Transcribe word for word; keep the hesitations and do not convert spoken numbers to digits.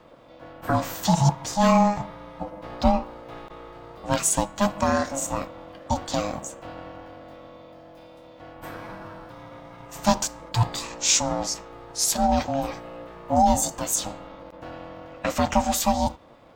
En Philippiens deux, versets quatorze et quinze. Faites toutes choses sans murmure ni hésitation, afin que vous soyez